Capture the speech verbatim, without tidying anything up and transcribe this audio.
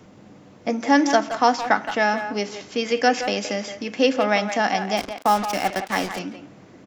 In terms of cost structure with physical spaces, you pay for rental and that forms your advertising.